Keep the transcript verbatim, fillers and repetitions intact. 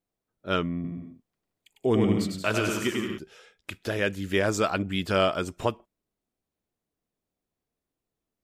Ähm, und, und also es gibt, gibt da ja diverse Anbieter, also Pod